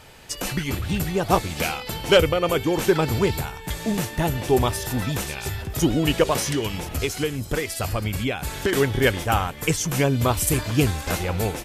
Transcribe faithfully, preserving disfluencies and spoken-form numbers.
Virginia Dávila, la hermana mayor de Manuela, un tanto masculina. Su única pasión es la empresa familiar, pero en realidad es un alma sedienta de amor.